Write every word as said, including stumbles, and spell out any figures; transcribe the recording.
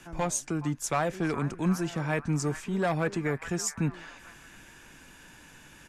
Apostel, die Zweifel und Unsicherheiten so vieler heutiger Christen